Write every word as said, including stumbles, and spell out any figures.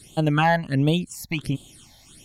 and the man and me speaking